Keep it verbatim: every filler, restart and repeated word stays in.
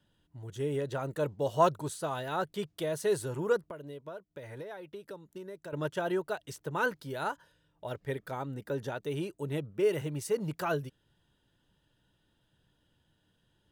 मुझे यह जानकर बहुत गुस्सा आया कि कैसे ज़रूरत पड़ने पर पहले आई टी कंपनी ने कर्मचारियों का इस्तेमाल किया और फिर काम निकल जाते ही उन्हें बेरहमी से निकाल दिया।